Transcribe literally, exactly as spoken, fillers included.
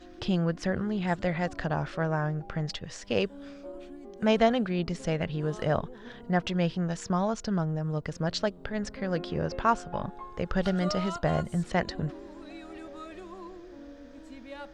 king would certainly have their heads cut off for allowing the prince to escape, they then agreed to say that he was ill, and after making the smallest among them look as much like Prince Curlicue as possible, they put him into his bed and sent to inform